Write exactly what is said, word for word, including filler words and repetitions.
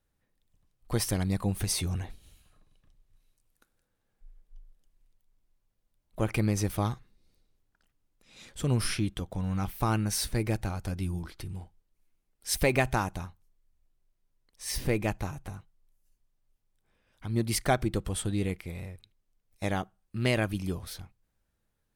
Questa è la mia confessione. Qualche mese fa sono uscito con una fan sfegatata di Ultimo. Sfegatata. Sfegatata. A mio discapito posso dire che era meravigliosa.